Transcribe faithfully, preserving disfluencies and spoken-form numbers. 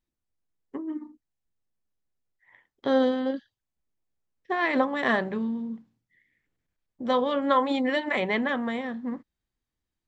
อืมเออใช่ลองไปอ่านดูแล้วน้องมีเรื่องไหนแนะนำไหมอะหือ